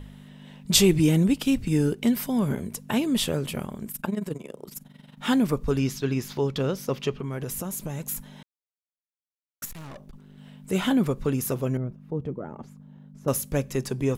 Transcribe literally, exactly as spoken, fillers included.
J B N, we keep you informed. I am Michelle Jones, and in the news, Hanover police released photos of triple murder suspects. The Hanover police have unearthed photographs suspected to be of